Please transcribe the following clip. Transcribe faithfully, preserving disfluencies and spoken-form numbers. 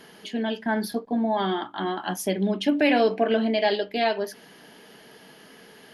Yo no alcanzo como a, a- a hacer mucho, pero por lo general lo que hago es